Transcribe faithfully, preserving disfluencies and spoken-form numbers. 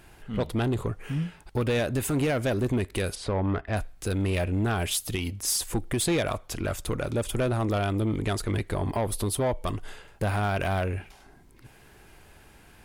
mm. råttmänniskor. Mm. Och det, det fungerar väldigt mycket som ett mer närstridsfokuserat Left four Dead. Left four Dead handlar ändå ganska mycket om avståndsvapen. Det här är